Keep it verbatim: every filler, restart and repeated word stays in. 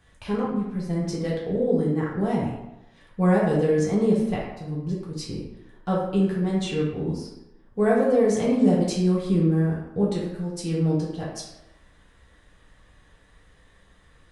cannot be presented at all in that way. Wherever there is any effect of obliquity, of incommensurables, wherever there is any levity or humour or difficulty of multiplex